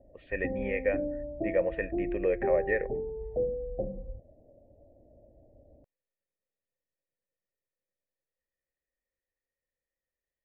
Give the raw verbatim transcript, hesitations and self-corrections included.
se le niega, digamos, el título de caballero.